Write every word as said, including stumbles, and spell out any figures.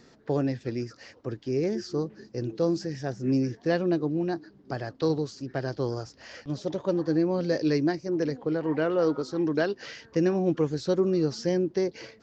pone feliz, porque eso entonces es administrar una comuna para todos y para todas. Nosotros cuando tenemos la, la imagen de la escuela rural o la educación rural, tenemos un profesor unidocente